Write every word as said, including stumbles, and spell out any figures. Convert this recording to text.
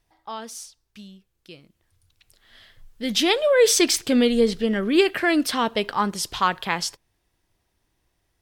us begin. The January sixth Committee has been a reoccurring topic on this podcast.